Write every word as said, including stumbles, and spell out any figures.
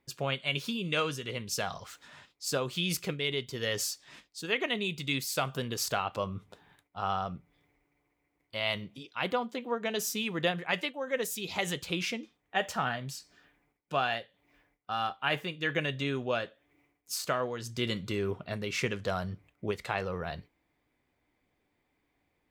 this point, and he knows it himself. So he's committed to this. So they're going to need to do something to stop him. Um, and I don't think we're going to see redemption. I think we're going to see hesitation at times, but uh, I think they're going to do what Star Wars didn't do and they should have done with Kylo Ren.